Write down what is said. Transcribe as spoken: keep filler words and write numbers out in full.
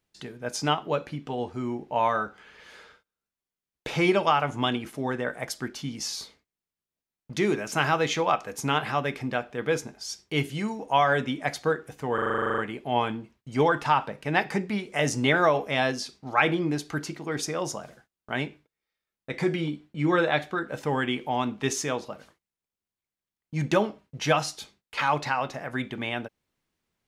do. That's not what people who are paid a lot of money for their expertise do. That's not how they show up. That's not how they conduct their business. If you are the expert authority on your topic, and that could be as narrow as writing this particular sales letter, right? It could be you are the expert authority on this sales letter. You don't just kowtow to every demand